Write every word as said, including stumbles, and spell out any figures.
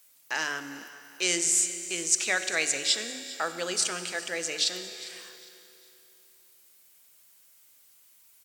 um, is, is characterization, our really strong characterization.